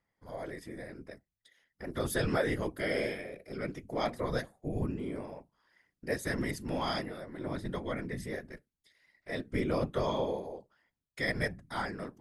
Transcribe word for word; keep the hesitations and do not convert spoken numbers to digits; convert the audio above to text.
no el incidente. Entonces él me dijo que el veinticuatro de junio de ese mismo año, de mil novecientos cuarenta y siete, el piloto Kenneth Arnold,